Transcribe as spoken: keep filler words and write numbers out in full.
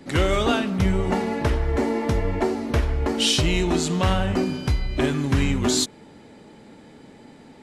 Girl I knew, she was mine, and we were